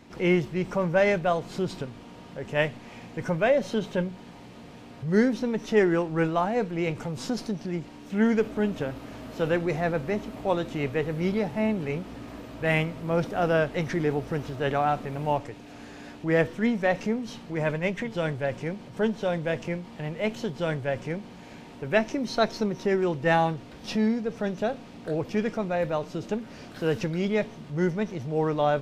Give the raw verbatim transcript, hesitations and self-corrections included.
is the conveyor belt system. Okay, the conveyor system moves the material reliably and consistently through the printer so that we have a better quality, a better media handling than most other entry-level printers that are out in the market. We have three vacuums. We have an entry zone vacuum, a print zone vacuum, and an exit zone vacuum. The vacuum sucks the material down to the printer or to the conveyor belt system so that your media movement is more reliable.